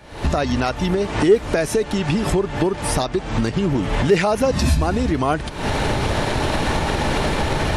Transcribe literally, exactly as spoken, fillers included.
तैनाती में एक पैसे की भी खुर्द बुर्द साबित नहीं हुई, लिहाजा जिस्मानी रिमांड